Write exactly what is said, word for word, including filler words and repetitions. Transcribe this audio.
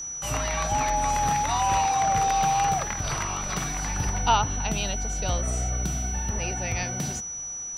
Oh, I mean, it just feels amazing. I'm just